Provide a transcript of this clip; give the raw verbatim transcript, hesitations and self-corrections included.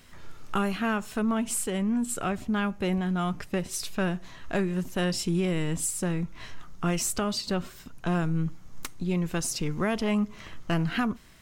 I have. For my sins, I've now been an archivist for over thirty years. So I started off um, University of Reading, then Ham-